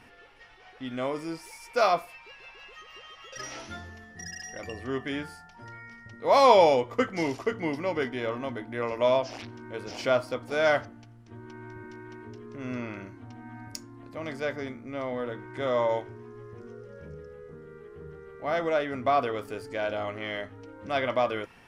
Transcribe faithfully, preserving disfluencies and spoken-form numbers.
He knows his stuff. Got those rupees. Whoa! Quick move, quick move. No big deal. No big deal at all. There's a chest up there. Hmm. I don't exactly know where to go. Why would I even bother with this guy down here? I'm not gonna bother with